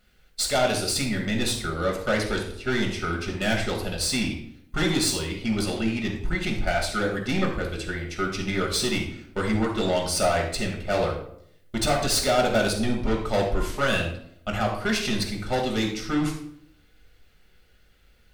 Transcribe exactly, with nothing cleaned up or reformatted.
Scott is a senior minister of Christ Presbyterian Church in Nashville, Tennessee. Previously, he was a lead and preaching pastor at Redeemer Presbyterian Church in New York City, where he worked alongside Tim Keller. We talked to Scott about his new book called Befriend, on how Christians can cultivate truth